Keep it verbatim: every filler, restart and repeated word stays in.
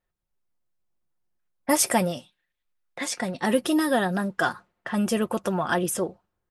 確かに、確かに歩きながらなんか感じることもありそう。